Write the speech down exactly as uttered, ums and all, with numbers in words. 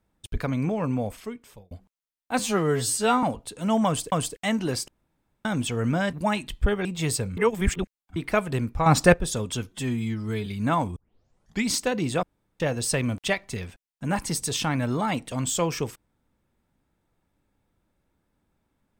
is becoming more and more fruitful. As a result, an almost, almost endless terms are emerging. White privilegism will be covered in past episodes of Do You Really Know? These studies often share the same objective, and that is to shine a light on social